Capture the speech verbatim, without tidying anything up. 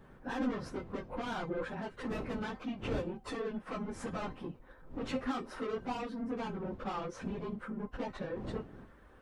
Animals that require water have to make a nightly journey to and from the Sabaki, which accounts for the thousands of animal paths leading from the plateau to